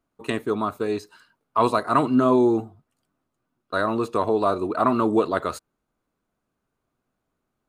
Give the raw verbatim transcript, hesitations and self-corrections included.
Can't Feel My Face. I was like, I don't know. Like, I don't listen to a whole lot of the. I don't know what like a